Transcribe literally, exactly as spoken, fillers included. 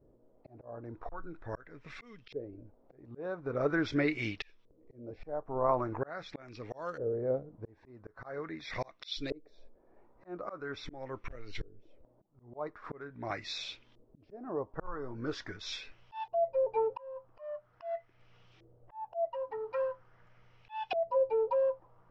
and are an important part of the food chain. They live that others may eat. In the chaparral and grasslands of our area, they feed the coyotes, hawks, snakes, and other smaller predators. The white-footed mice. Genera Peromyscus